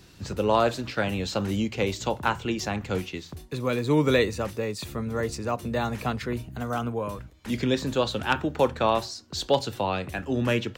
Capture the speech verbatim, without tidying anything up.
into the lives and training of some of the U K's top athletes and coaches, as well as all the latest updates from the races up and down the country and around the world. You can listen to us on Apple Podcasts, Spotify and all major